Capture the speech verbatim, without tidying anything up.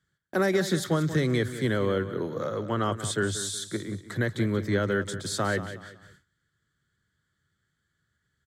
And I guess it's one thing if, you know, a, a, one officer's connecting with the other to decide